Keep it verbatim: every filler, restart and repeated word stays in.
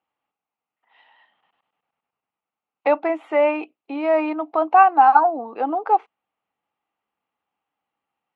Eu pensei ia ir no Pantanal, eu nunca